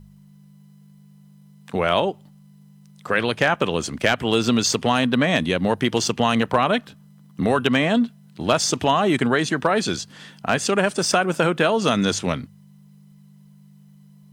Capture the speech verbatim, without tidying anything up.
Well, cradle of capitalism. Capitalism is supply and demand. You have more people supplying a product, more demand, less supply, you can raise your prices. I sort of have to side with the hotels on this one.